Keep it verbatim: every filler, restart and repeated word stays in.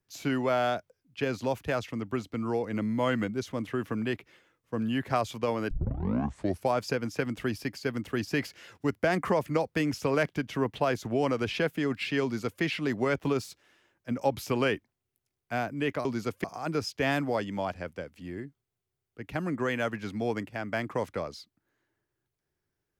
to uh, Jez Lofthouse from the Brisbane Roar in a moment. This one through from Nick from Newcastle, though, in the four five seven, seven three six, seven three six. With Bancroft not being selected to replace Warner, the Sheffield Shield is officially worthless and obsolete. Uh, Nick, I understand why you might have that view, but Cameron Green averages more than Cam Bancroft does.